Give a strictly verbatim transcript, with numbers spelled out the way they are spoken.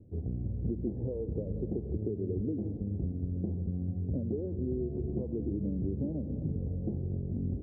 which is held by sophisticated elites. And their view is that the public is a dangerous enemy.